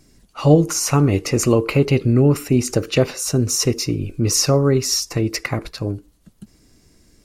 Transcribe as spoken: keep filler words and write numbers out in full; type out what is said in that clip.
Holts Summit is located northeast of Jefferson City, Missouri's state capital.